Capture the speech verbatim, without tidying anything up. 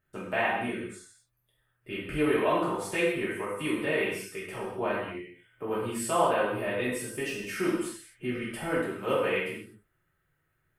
some bad news. The imperial uncle stayed here for a few days, they told Guan Yu, but when he saw that we had insufficient troops, he returned to Hebei to